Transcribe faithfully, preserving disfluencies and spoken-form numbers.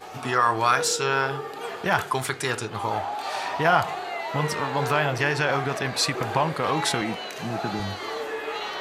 B R-wise uh, ja. conflicteert dit nogal. Ja, want, want Wijnand, jij zei ook dat in principe banken ook zoiets moeten doen.